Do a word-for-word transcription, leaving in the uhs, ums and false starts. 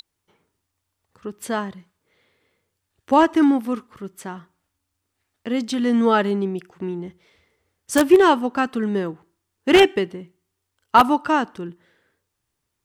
Cruțare. Poate mă vor cruța. Regele nu are nimic cu mine. Să vină avocatul meu. Repede! Avocatul!